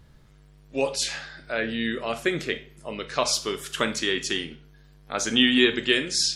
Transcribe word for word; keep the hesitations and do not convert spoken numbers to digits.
what uh, you are thinking on the cusp of twenty eighteen. As a new year begins,